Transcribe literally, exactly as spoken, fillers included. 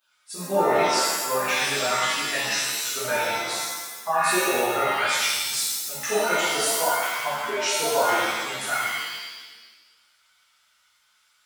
Some boys rushing about the entrance to the meadows answer all her questions and took her to the spot on which the body had been found.